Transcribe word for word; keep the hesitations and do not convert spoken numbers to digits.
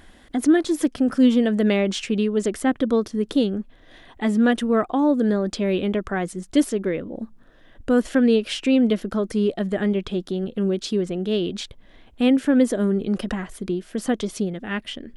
As much as the conclusion of the marriage treaty was acceptable to the king, as much were all the military enterprises disagreeable, both from the extreme difficulty of the undertaking in which he was engaged, and from his own incapacity for such a scene of action.